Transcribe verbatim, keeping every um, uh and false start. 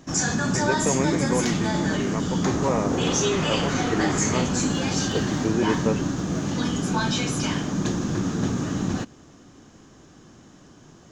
Exactement, même dans les usines, n'importe quoi. Avant, c'était les humains qui, bah, qui faisaient les tâches.